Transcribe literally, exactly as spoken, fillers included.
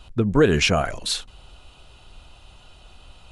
The British Isles.